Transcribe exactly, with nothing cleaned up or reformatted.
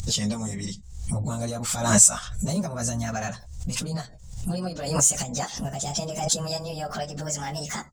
kyenda mu ebiri mu ggwanga lya Bufalansa naye nga mu bazannyi abalala be tulina mulimu Ibrahim Sekajja nga kati atendeka ttiimu ya New York Red Bulls mu Amerika